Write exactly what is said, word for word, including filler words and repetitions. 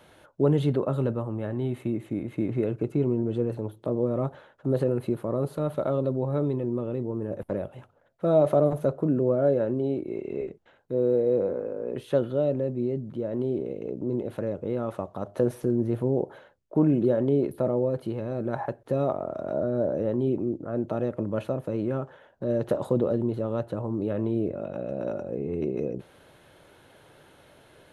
ونجد أغلبهم يعني في في في في الكثير من المجالات المتطورة. فمثلا في فرنسا فأغلبها من المغرب ومن أفريقيا. ففرنسا كلها يعني آه، شغالة بيد يعني من إفريقيا فقط، تستنزف كل يعني ثرواتها، لا حتى آه، يعني عن طريق البشر. فهي آه، تأخذ أدمغتهم يعني آه،